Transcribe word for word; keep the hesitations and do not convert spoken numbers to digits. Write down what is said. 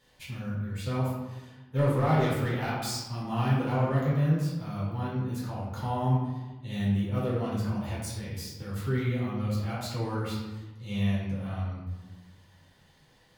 yourself. There are a variety of free apps online that I would recommend. Uh, one is called Calm, and the other one is called Headspace. They're free on most app stores, and um,